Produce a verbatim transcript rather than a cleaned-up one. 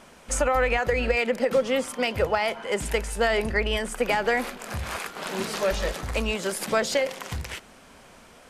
Mix it all together. You add the pickle juice, make it wet. It sticks the ingredients together. And you squish it. And you just squish it.